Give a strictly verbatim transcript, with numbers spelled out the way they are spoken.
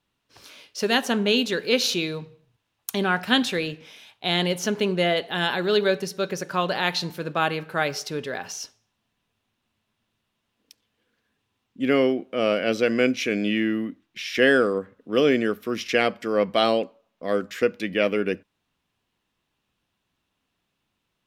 So that's a major issue in our country, and it's something that uh, I really wrote this book as a call to action for the body of Christ to address. You know, uh, as I mentioned, you share really in your first chapter about our trip together to